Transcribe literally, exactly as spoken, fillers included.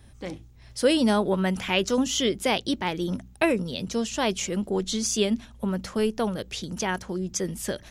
对，所以呢，我们台中市在一百零二年就率全国之先，我们推动了平价托育政策。